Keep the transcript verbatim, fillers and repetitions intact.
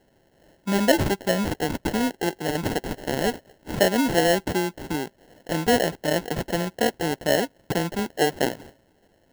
Number sequence is two eight one six five seven zero two two and date of birth is twenty-third April twenty oh seven.